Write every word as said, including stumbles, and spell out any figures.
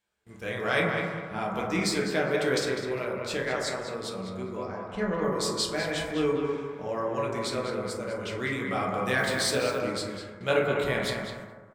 thing, right? Uh, but these are kind of interesting if you want to check out some of those on Google. I can't remember if it was the Spanish flu or one of these other ones that I was reading about, but they actually set up these medical camps